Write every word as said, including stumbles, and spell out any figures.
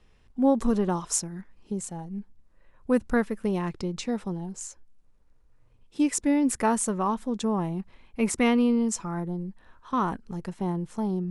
"We'll put it off, sir," he said, with perfectly acted cheerfulness. He experienced gusts of awful joy expanding in his heart and hot like a fanned flame.